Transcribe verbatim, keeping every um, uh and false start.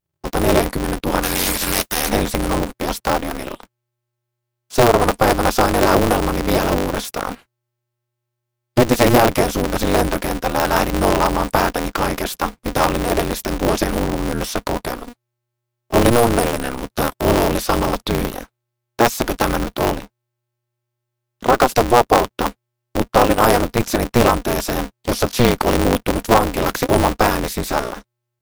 sata neljäkymmentätuhatta ihmisen eteen Helsingin Olympiastadionilla. Seuraavana päivänä sain elää unelmani vielä uudestaan. Heti sen jälkeen suuntasin lentokentällä ja lähdin nollaamaan päätäni kaikesta, mitä olin edellisten vuosien hullunmyllyssä kokenut. Olin onnellinen, mutta olo oli samalla tyhjä. Tässäkö tämä nyt oli? Rakastan vapautta, mutta olin ajanut itseni tilanteeseen, jossa Cheek oli muuttunut vankilaksi oman pääni sisällä.